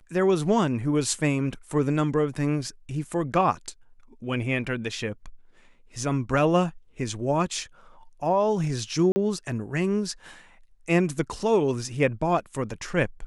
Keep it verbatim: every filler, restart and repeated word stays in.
There was one who was famed for the number of things he forgot when he entered the ship. His umbrella, his watch, all his jewels and rings, and the clothes he had bought for the trip.